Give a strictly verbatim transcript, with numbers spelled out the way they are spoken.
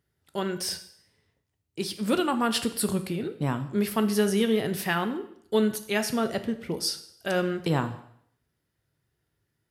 Und ich würde noch mal ein Stück zurückgehen, ja. mich von dieser Serie entfernen und erstmal Apple Plus. Ähm, ja.